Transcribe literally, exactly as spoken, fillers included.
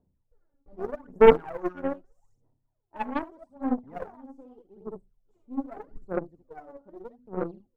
And that was one, I want to say it was two episodes ago, could have been three,